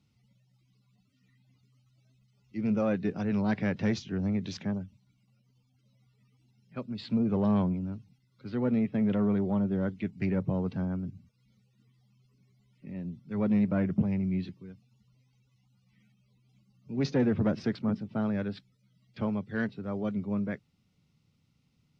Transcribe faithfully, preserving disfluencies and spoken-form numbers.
Even though I, did, I didn't like how it tasted or anything, it just kind of helped me smooth along, you know. Because there wasn't anything that I really wanted there. I'd get beat up all the time, and and there wasn't anybody to play any music with. We stayed there for about six months, and finally I just told my parents that I wasn't going back